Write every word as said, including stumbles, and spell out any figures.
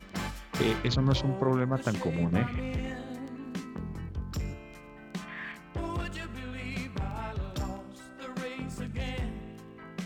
Eh, eso no es un problema tan común, ¿eh?